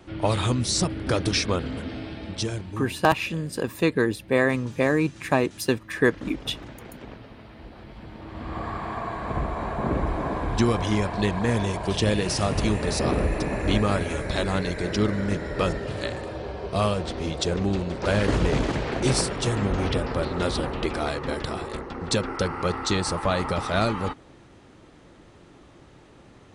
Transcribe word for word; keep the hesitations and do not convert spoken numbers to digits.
और हम सब का दुश्मन जर्मू। Processions of figures bearing varied types of tribute. जो अभी अपने मैले कुचैले साथियों के साथ बीमारियां फैलाने के जुर्म में बंद है, आज भी जर्मून कैद में इस जर्मोमीटर पर नजर टिकाए बैठा है। जब तक बच्चे सफाई का ख्याल रख